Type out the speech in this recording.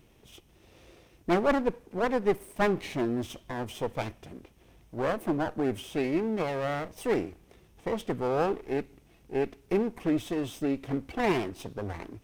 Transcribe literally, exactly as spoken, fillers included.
Now, what are the, what are the functions of surfactant? Well, from what we've seen, there are three. First of all, it, it increases the compliance of the lung.